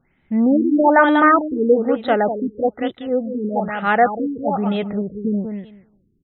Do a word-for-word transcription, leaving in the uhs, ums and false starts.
निर्मलम्मा तेलुगु चलचित्रकी एकजना भारतीय अभिनेत्री थिइन्।